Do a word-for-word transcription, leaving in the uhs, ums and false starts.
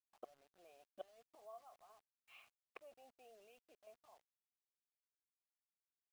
ตัวเล็กๆเลยเพราะว่าแบบว่าคือจริงๆลี่คิดไม่ออก